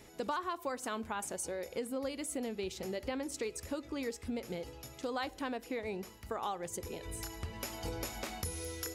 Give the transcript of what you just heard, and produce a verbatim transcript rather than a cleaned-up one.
The Baja four sound processor is the latest innovation that demonstrates Cochlear's commitment to a lifetime of hearing for all recipients.